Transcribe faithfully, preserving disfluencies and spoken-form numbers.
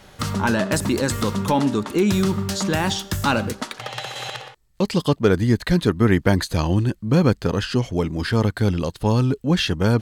على إس بي إس دوت كوم دوت إيه يو سلاش عربيك. أطلقت بلدية كانتربري بانكستاون باب الترشح والمشاركة للأطفال والشباب